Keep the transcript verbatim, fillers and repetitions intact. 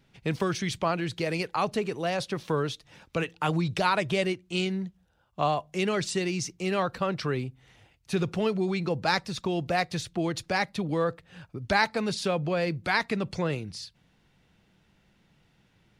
and first responders getting it. I'll take it last or first, but it, uh, we got to get it in uh, in our cities, in our country, to the point where we can go back to school, back to sports, back to work, back on the subway, back in the planes.